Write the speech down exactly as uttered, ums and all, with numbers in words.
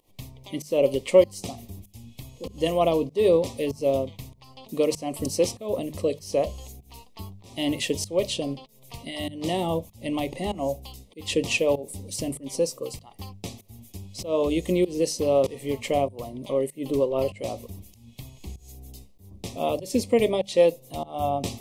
instead of Detroit's time. Then what I would do is uh, go to San Francisco and click set, and it should switch them, and now in my panel it should show San Francisco's time. So you can use this uh, if you're traveling or if you do a lot of traveling. Uh, this is pretty much it. Uh,